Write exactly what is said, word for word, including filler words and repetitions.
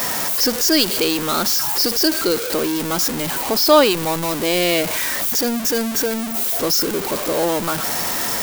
つついています。つつくと言いますね。細いものでツンツンツンとすることを、まあ、